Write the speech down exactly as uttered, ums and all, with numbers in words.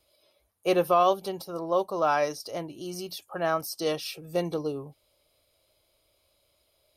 It evolved into the localized and easy-to-pronounce dish vindaloo.